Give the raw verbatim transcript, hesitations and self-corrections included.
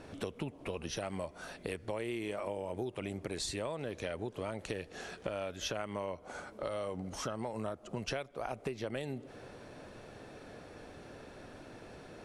Tutto, diciamo, e poi ho avuto l'impressione che ha avuto anche eh, diciamo, eh, diciamo una, un certo atteggiamento